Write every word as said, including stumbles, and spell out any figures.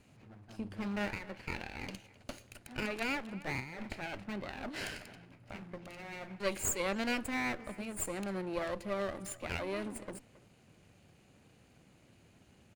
cucumber, avocado. I got the bad, shout out to my dad. The bad, like salmon on top. I think it's salmon and yellowtail and scallions. It's